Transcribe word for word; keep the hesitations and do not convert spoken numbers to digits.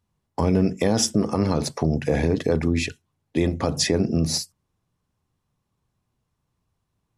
Einen ersten Anhaltspunkt erhält er durch den Patienten St.